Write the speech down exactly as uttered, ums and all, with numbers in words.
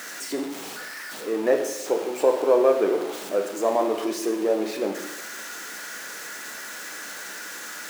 Şimdi e, net toplumsal kurallar da yok. Artık zamanla turistlerin gelmesiyle